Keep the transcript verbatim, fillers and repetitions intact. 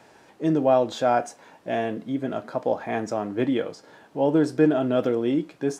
in the wild shots, and even a couple hands-on videos. Well, there's been another leak. This